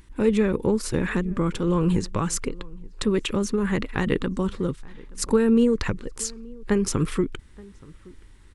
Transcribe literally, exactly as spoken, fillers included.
Hojo also had brought along his basket, to which Ozma had added a bottle of square meal tablets and some fruit.